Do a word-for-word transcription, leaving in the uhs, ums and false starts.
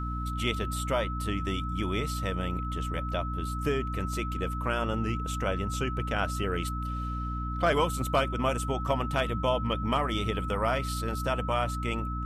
jetted straight to the U S, having just wrapped up his third consecutive crown in the Australian Supercar Series. Clay Wilson spoke with motorsport commentator Bob McMurray ahead of the race and started by asking